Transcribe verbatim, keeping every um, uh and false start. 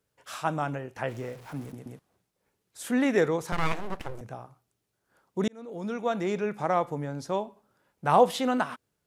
하만을 달게 합니다. 순리대로 사람은 행복합니다. 우리는 오늘과 내일을 바라보면서 나 없이는